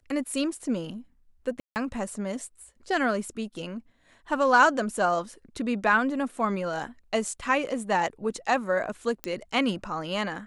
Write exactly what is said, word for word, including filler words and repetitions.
And it seems to me that the young pessimists, generally speaking, have allowed themselves to be bound in a formula as tight as that which ever afflicted any Pollyanna.